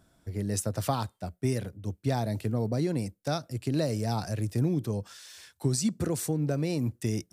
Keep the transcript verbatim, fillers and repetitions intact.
che le è stata fatta per doppiare anche il nuovo Bayonetta e che lei ha ritenuto così profondamente